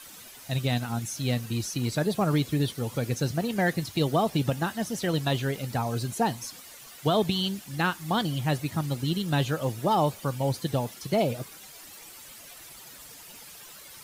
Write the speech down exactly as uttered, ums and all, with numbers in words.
and again on C N B C. So I just want to read through this real quick. It says, many Americans feel wealthy, but not necessarily measure it in dollars and cents. Well-being, not money, has become the leading measure of wealth for most adults today.